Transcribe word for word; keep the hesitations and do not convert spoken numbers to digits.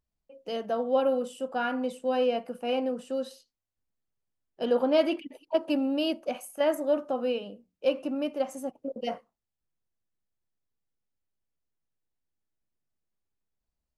دوروا وشوك عني شوية كفاياني وشوش. الأغنية دي كانت فيها كمية إحساس غير طبيعي. ايه كمية الإحساس الحلو ده؟